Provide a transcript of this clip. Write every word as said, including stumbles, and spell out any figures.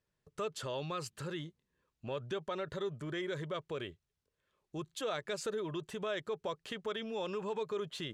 ଗତ ଛଅ ମାସ ଧରି ମଦ୍ୟପାନ ଠାରୁ ଦୂରେଇ ରହିବା ପରେ, ଉଚ୍ଚ ଆକାଶରେ ଉଡ଼ୁଥିବା ଏକ ପକ୍ଷୀ ପରି ମୁଁ ଅନୁଭବ କରୁଛି।